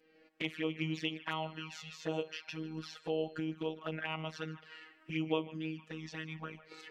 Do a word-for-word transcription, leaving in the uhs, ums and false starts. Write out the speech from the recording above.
If you're using our easy search tools for Google and Amazon, you won't need these anyway.